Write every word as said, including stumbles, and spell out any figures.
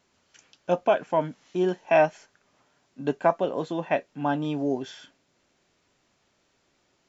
apart from ill health the couple also had money woes